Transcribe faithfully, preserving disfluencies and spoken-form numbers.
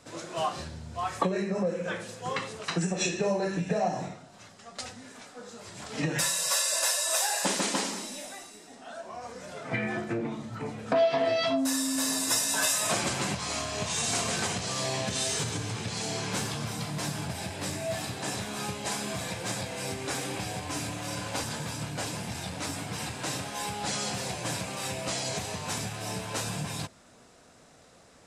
Kolejny numer nazywa się Don't Let Me Down. Yeah.